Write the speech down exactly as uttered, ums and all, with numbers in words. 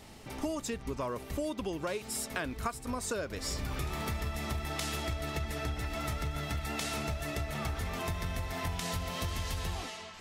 ported with our affordable rates and customer service.